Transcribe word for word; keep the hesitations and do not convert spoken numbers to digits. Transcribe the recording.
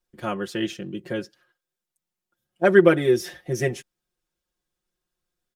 the conversation, because everybody is is interested.